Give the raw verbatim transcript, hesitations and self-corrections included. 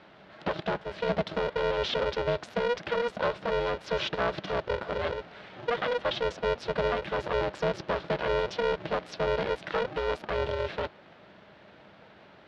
Doch dort, wo viele betrunkene Menschen unterwegs sind, kann es auch vermehrt zu Straftaten kommen. Nach einem Faschingsumzug im Landkreis Amberg-Sulzbach wird ein Mädchen mit Platzwunde ins Krankenhaus eingeliefert.